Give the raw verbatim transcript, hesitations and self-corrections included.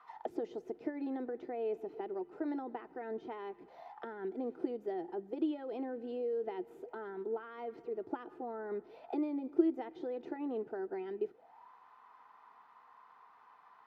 a social security number trace, a federal criminal background check. Um, it includes a, a video interview that's um, live through the platform, and it includes actually a training program before